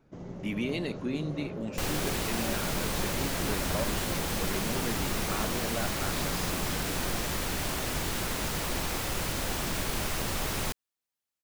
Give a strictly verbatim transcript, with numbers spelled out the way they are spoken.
Diviene quindi un supercriminale al servizio del boss con il nome di Pamela Assassina.